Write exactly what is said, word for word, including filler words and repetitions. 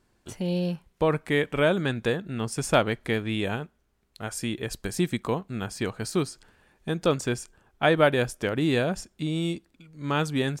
Sí. Porque realmente no se sabe qué día así específico nació Jesús. Entonces, hay varias teorías y más bien